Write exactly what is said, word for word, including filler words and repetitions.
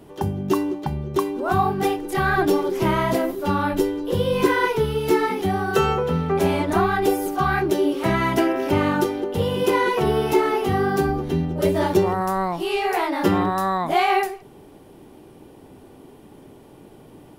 Old MacDonald had a farm, E I E I O. And on his farm he had a cow, E I E I O. With a here and a there.